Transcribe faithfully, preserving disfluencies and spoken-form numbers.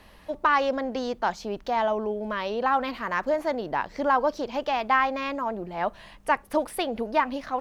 ไปมันดีต่อชีวิตแกเรารู้ไหมเราในฐานะเพื่อนสนิทอะคือเราก็คิดให้แกได้แน่นอนอยู่แล้วจากทุกสิ่งทุกอย่างที่เขา